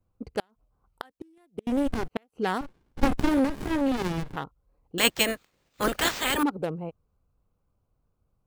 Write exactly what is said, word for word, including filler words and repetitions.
کا عطیہ دینے کا فیصلہ حکومت نے لیا تھا، لیکن ان کا خیر مقدم ہے۔